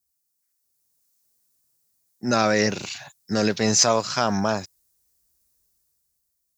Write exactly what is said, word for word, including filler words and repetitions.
A ver, no lo he pensado jamás.